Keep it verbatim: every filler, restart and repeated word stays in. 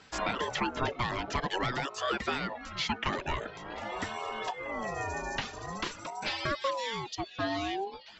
ninety-three point nine W I L T F M, Chicago. W to find